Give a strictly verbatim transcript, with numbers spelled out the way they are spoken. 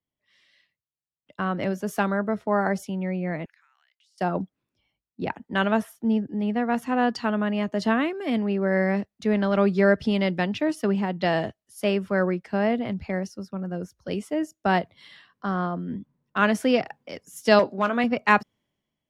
Um, it was the summer before our senior year in college. So yeah, none of us, ne- neither of us had a ton of money at the time, and we were doing a little European adventure. So we had to save where we could, and Paris was one of those places. But um, honestly, it's still one of my absolute